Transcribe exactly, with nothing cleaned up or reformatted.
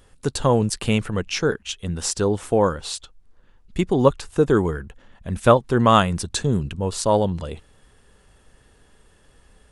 The tones came from a church in the still forest. People looked thitherward, and felt their minds attuned most solemnly.